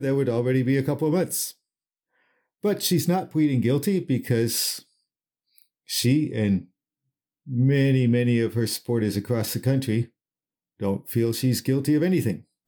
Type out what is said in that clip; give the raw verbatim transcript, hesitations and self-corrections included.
there would already be a couple of months. But she's not pleading guilty because she and many, many of her supporters across the country don't feel she's guilty of anything.